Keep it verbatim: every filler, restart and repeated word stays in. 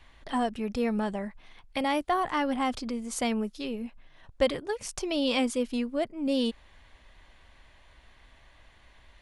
of your dear mother, and I thought I would have to do the same with you, but it looks to me as if you wouldn't need